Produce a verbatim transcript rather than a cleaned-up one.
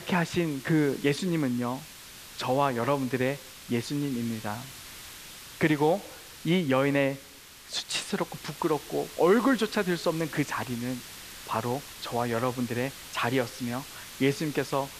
이렇게 하신 그 예수님은요, 저와 여러분들의 예수님입니다. 그리고 이 여인의 수치스럽고 부끄럽고 얼굴조차 들 수 없는 그 자리는 바로 저와 여러분들의 자리였으며, 예수님께서